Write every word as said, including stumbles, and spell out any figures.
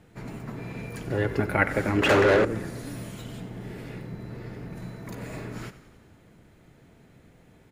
अभी अपना काट का काम चल रहा है।